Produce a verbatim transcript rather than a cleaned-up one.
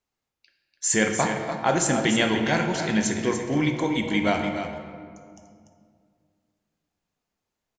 Serpa ha desempeñado cargos en el sector público y privado.